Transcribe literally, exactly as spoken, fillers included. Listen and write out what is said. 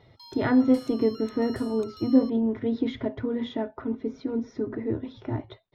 Die ansässige Bevölkerung ist überwiegend griechisch-katholischer Konfessionszugehörigkeit.